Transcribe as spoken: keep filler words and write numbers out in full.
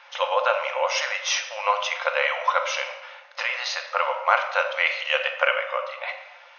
Slobodan Milošević u noći kada je uhapšen trideset prvog marta dve hiljade prve. godine.